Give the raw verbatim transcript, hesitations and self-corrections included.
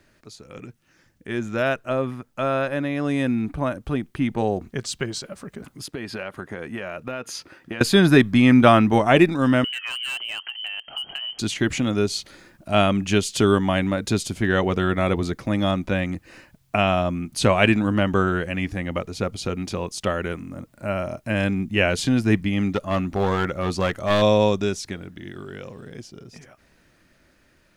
episode is that of uh, an alien pl- pl- people. It's Space Africa. Space Africa. Yeah, that's yeah. As soon as they beamed on board, I didn't remember the description of this. Um, just to remind my, just to figure out whether or not it was a Klingon thing. Um, so I didn't remember anything about this episode until it started. And, uh, and yeah, as soon as they beamed on board, I was like, oh, this is going to be real racist. Yeah.